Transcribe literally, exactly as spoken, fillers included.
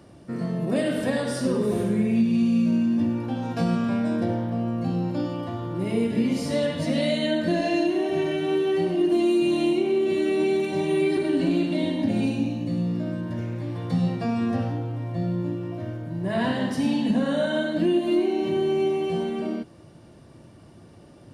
When I felt so free, maybe September, the year believed in me. nineteen hundred